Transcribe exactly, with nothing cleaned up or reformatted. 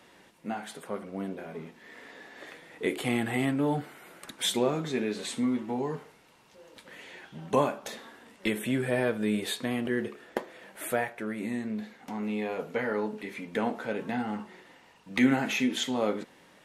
knocks the fucking wind out of you. It can handle slugs. It is a smooth bore. But if you have the standard factory end on the uh, barrel, if you don't cut it down, do not shoot slugs.